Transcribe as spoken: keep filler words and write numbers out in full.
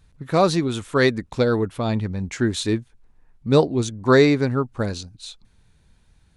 Because he was afraid that Claire would find him intrusive, Milt was grave in her presence.